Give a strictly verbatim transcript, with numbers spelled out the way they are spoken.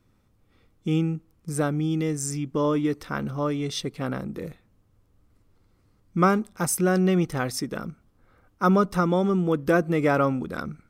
این زمین زیبای تنهای شکننده. من اصلاً نمی ترسیدم، اما تمام مدت نگران بودم.